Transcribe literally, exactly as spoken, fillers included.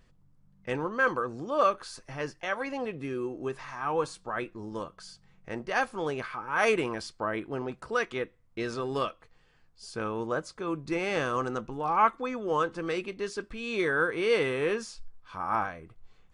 And remember, looks has everything to do with how a sprite looks. And definitely hiding a sprite when we click it is a look. So let's go down, and the block we want to make it disappear is hide.